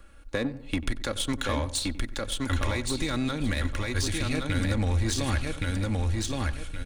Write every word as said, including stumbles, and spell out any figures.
Then he picked up some cards. He picked up some and cards. Played with the unknown men. Played as if he had known them all his life. He had known them all his life.